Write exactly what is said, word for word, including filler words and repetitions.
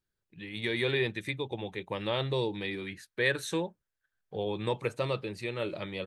Y Yo, yo lo identifico como que cuando ando medio disperso o no prestando atención al- a mi